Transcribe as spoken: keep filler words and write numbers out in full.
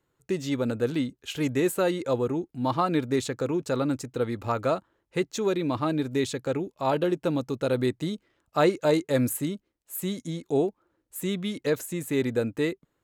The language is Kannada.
ವೃತ್ತಿಜೀವನದಲ್ಲಿ, ಶ್ರೀ ದೇಸಾಯಿ ಅವರು ಮಹಾನಿರ್ದೇಶಕರು ಚಲನಚಿತ್ರ ವಿಭಾಗ, ಹೆಚ್ಚುವರಿ ಮಹಾನಿರ್ದೇಶಕರು ಆಡಳಿತ ಮತ್ತು ತರಬೇತಿ, ಐಐಎಂಸಿ, ಸಿಇಒ, ಸಿಬಿಎಫ್ಸಿ ಸೇರಿದಂತೆ